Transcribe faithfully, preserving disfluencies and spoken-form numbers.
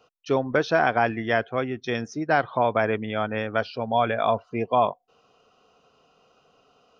جنبش اقلیت‌های جنسی در خاورمیانه و شمال آفریقا